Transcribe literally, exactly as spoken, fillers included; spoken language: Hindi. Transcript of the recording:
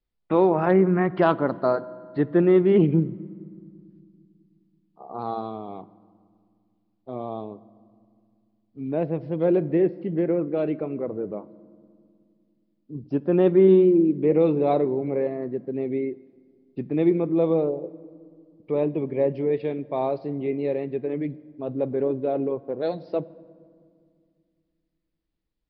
तो भाई मैं क्या करता, जितने भी आ, आ, मैं सबसे पहले देश की बेरोजगारी कम कर देता। जितने भी बेरोजगार घूम रहे हैं, जितने भी जितने भी मतलब ट्वेल्थ ग्रेजुएशन पास इंजीनियर हैं, जितने भी मतलब बेरोजगार लोग कर रहे हैं, उन सब